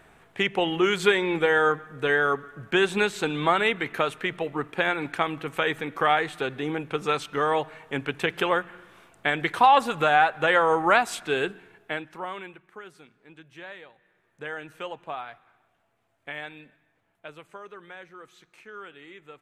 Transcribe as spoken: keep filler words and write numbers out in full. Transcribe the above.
people losing their, their business and money because people repent and come to faith in Christ, a demon-possessed girl in particular. And because of that, they are arrested and thrown into prison, into jail there in Philippi. And as a further measure of security, the